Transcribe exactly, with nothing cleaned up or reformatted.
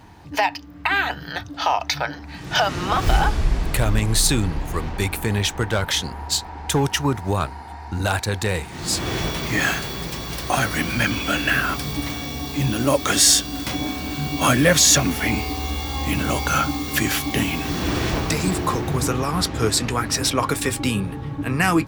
that Anne Hartman, her mother... Coming soon from Big Finish Productions, Torchwood one, Latter Days. Yeah, I remember now. In the lockers. I left something in locker fifteen. Dave Cook was the last person to access locker fifteen, and now he